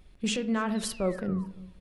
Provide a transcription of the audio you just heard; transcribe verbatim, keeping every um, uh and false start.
You should not have spoken.